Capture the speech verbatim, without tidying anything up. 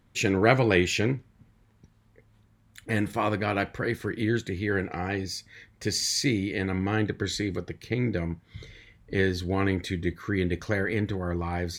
revelation. And Father God, I pray for ears to hear and eyes to see and a mind to perceive what the kingdom is wanting to decree and declare into our lives